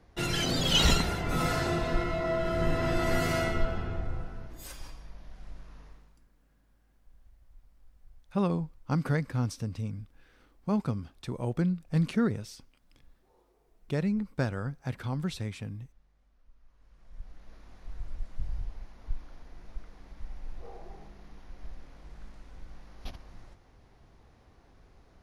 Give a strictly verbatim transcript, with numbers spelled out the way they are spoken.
Hello, I'm Craig Constantine. Welcome to Open and Curious. Getting better at conversation